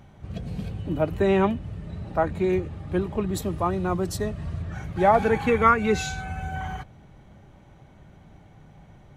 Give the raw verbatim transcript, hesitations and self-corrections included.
भरते हैं हम, ताकि बिल्कुल भी इसमें पानी ना बचे। याद रखिएगा ये